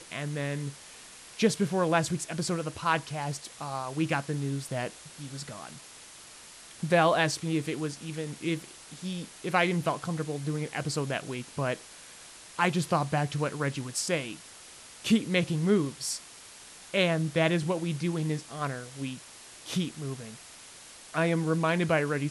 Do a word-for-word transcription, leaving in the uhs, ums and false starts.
And then just before last week's episode of the podcast, uh, we got the news that he was gone. Val asked me if it was even, if he, if I even felt comfortable doing an episode that week, but I just thought back to what Reggie would say. Keep making moves. And that is what we do in his honor. We keep moving. I am reminded by Reggie